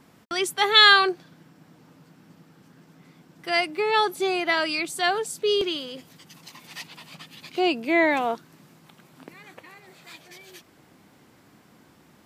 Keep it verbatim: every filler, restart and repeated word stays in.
Release the hound. Good girl, Tato. You're so speedy. Good girl.